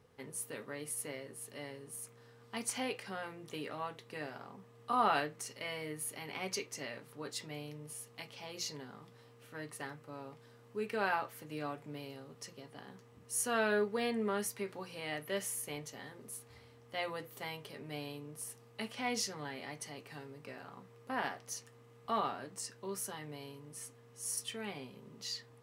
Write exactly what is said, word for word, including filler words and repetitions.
that Race says is, I take home the odd girl. Odd is an adjective which means occasional. For example, we go out for the odd meal together. So when most people hear this sentence, they would think it means occasionally I take home a girl. But odd also means strange.